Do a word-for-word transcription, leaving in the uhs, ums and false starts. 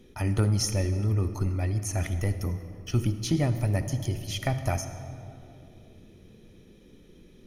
aldonis la junulo kun malica rideto, ĉu vi ĉiam fanatike fiŝkaptas?